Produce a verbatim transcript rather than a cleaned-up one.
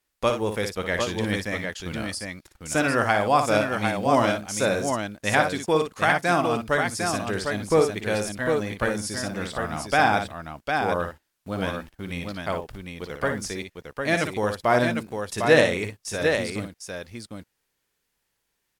But will Facebook actually do anything? Actually do anything? Senator Hiawatha, I mean Warren, says they have to, quote, crack down on pregnancy centers, end quote, because apparently pregnancy centers are now bad for women who need help with their pregnancy. And of course, Biden today said he's going